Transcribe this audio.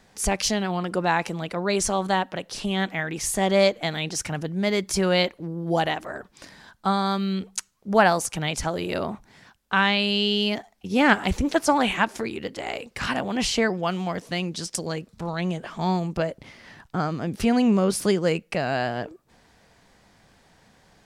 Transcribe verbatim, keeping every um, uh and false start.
section. I want to go back and like erase all of that, but I can't. I already said it and I just kind of admitted to it. Whatever. Um, what else can I tell you? I, yeah, I think that's all I have for you today. God, I want to share one more thing just to like bring it home, but um, I'm feeling mostly like, uh,